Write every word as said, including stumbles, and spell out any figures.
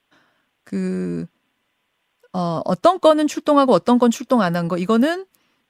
그 어, 어떤 건은 출동하고 어떤 건 출동 안 한 거 이거는